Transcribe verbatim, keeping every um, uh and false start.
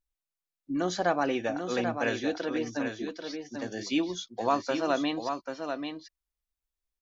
No serà vàlida no serà la impressió a través d'adhesius o altres elements